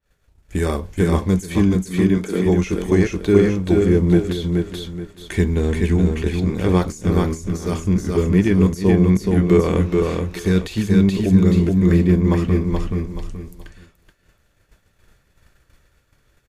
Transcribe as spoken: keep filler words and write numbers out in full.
Ja, wir ja, machen jetzt viele, viele pädagogische Projekte, wo wir mit, mit, mit Kindern, Jugendlichen, Erwachsenen, Erwachsenen Sachen über Mediennutzung, Nutzung, über, über kreativen Umgang mit Medien machen, machen, machen.